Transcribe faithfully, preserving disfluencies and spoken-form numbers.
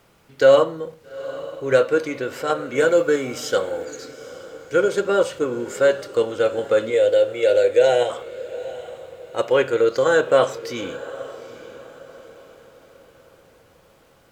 Tom ou la petite femme bien obéissante. Je ne sais pas ce que vous faites quand vous accompagnez un ami à la gare après que le train est parti.